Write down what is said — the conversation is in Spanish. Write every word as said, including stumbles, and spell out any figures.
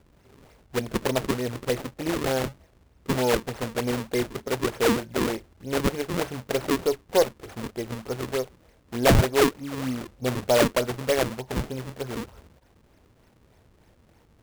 buenas informaciones de esta disciplina, como precisamente este proceso de negociación es un proceso corto, sino que es un proceso largo y bueno, para tal vez indagar un poco más en esa situación.